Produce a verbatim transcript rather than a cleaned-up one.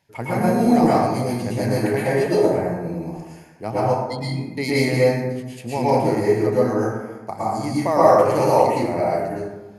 盘山工长因为前面是开车办公嘛，然后这边情况特别，就专门把一半的车道辟出来，